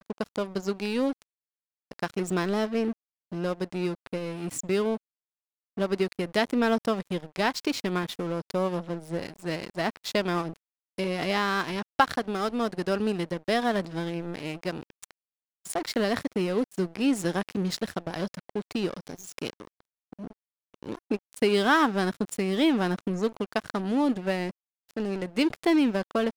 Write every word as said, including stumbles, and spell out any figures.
כל כך טוב בזוגיות, לקח לי זמן להבין, לא בדיוק uh, הסבירו, לא בדיוק ידעתי מה לא טוב, הרגשתי שמשהו לא טוב, אבל זה, זה, זה היה קשה מאוד. Uh, היה, היה פחד מאוד מאוד גדול מלדבר על הדברים, uh, גם מושג של ללכת לייעוץ זוגי זה רק אם יש לך בעיות אקוטיות, אז כאילו, אני צעירה ואנחנו צעירים ואנחנו זוג כל כך חמוד ויש לנו ילדים קטנים והכל